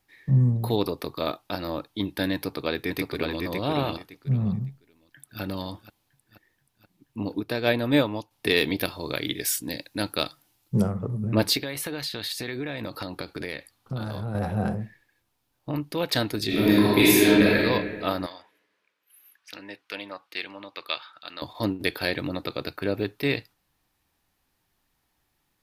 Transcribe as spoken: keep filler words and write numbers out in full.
うん。コードとか、あの、インターネットとかで出てくるものは、うん。あの、もう疑いの目を持って見た方がいいですね。なんか、なるほど間ね。違い探しをしてるぐらいの感覚で、あの、はいはいはい。本当はちゃんと自分でコピーするんだけど、あの、そのネットに載っているものとか、あの、本で買えるものとかと比べて、